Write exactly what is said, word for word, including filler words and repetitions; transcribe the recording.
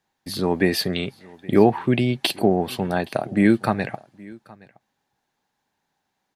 映像をベースにヨーフリー機構を備えたビューカメラ